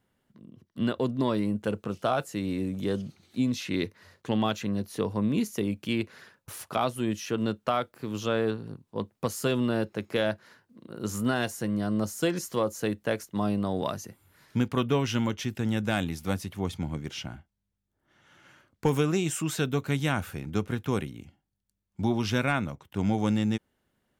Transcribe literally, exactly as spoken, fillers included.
не одної інтерпретації, є інші тлумачення цього місця, які вказують, що не так вже от пасивне таке знесення насильства цей текст має на увазі. Ми продовжимо читання далі з двадцять восьмого вірша. «Повели Ісуса до Каяфи, до приторії. Був уже ранок, тому вони не